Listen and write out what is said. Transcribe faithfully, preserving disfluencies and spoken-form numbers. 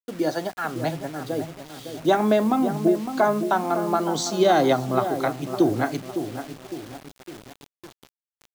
itu biasanya aneh dan ajaib, yang memang bukan tangan manusia yang melakukan itu. Nah itu, nah itu.